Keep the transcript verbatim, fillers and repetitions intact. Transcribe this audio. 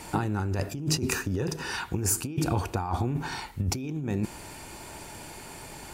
einander integriert. Und es geht auch darum, den Menschen